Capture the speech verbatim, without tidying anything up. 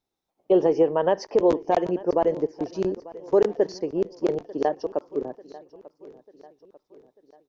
Els agermanats que voltaren i provaren de fugir foren perseguits i aniquilats o capturats.